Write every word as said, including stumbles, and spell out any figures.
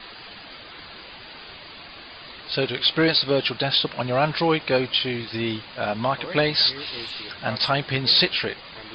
So to experience the virtual desktop on your Android, go to the uh, marketplace and type in Citrix.